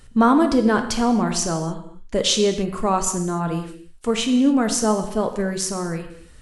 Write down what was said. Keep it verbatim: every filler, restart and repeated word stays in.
Mama did not tell Marcella that she had been cross and naughty, for she knew Marcella felt very sorry.